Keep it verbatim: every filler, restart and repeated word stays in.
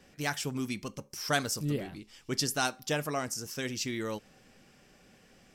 the actual movie, but the premise of the yeah. movie, which is that Jennifer Lawrence is a thirty-two-year-old